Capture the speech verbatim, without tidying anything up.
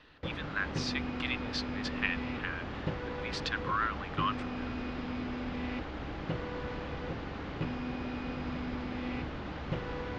Even that sick giddiness in his head had, at least temporarily, gone from him.